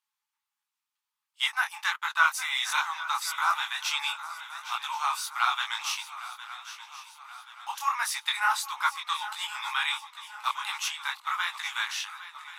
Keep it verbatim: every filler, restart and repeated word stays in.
Jedna interpretácia je zahrnutá v správe väčšiny a druhá v správe menšiny. Otvorme si trinástu kapitolu knihy Númery a budem čítať prvé tri verše.